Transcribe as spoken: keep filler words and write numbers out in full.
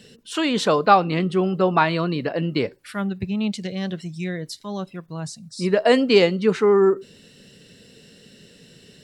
岁首到年终都满有你的恩典。From the beginning to the end of the year, it's full of your blessings. 你的恩典就是